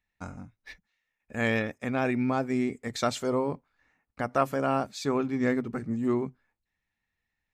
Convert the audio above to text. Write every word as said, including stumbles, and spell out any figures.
ε, ένα ρημάδι εξάσφαιρο κατάφερα σε όλη τη διάρκεια του παιχνιδιού